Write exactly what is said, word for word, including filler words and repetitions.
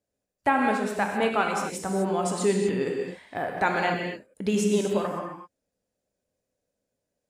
tämmöisestä mekanismista muun muassa syntyy tämmöinen disinformaatio.